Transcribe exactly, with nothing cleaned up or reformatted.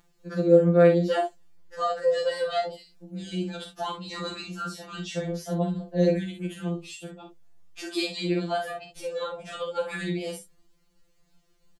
Takılıyorum böylece. Kalkınca da hemen milli YouTube'dan videola meditasyon açıyorum. Sabah e, günlük rutin oluşturdum. Çok iyi geliyor zaten bittiği zaman vücudumda böyle bir